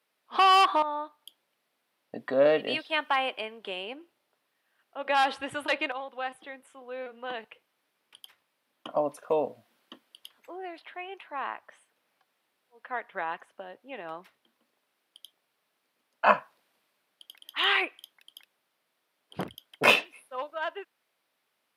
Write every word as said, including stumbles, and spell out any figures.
Ha ha. Good. Maybe you can't buy it in game. Oh gosh, this is like an old Western saloon. Look. Oh, it's cool. Oh, there's train tracks. Well, cart tracks, but you know. Ah. Hi. I'm so glad this.